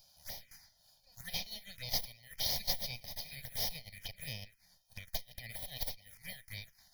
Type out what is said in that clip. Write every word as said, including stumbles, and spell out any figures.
Originally released on March sixteenth, two thousand seven, in Japan, with a twenty-five song merit grade